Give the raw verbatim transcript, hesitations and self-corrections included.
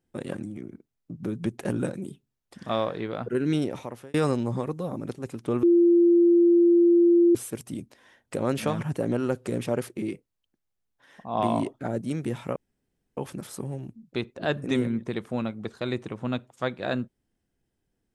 يعني ب- بتقلقني. اه، ايه بقى؟ ريلمي حرفيا النهارده عملت لك ال اتناشر تلتاشر، كمان شهر تمام. هتعمل لك مش عارف ايه. بي- اه، قاعدين بيحرقوا في نفسهم الدنيا بتقدم يعني. تليفونك، بتخلي تليفونك فجأة